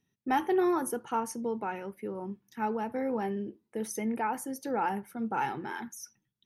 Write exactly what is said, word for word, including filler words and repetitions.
Methanol is a possible biofuel, however, when the syngas is derived from biomass.